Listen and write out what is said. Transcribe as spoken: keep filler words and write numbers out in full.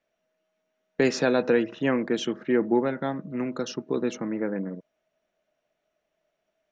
Pese a la traición que sufrió Bubblegum, nunca supo de su amiga de nuevo.